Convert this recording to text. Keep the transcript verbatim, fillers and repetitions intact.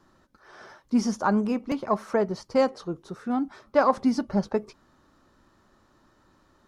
Dies ist angeblich auf Fred Astaire zurückzuführen, der auf diese Perspektive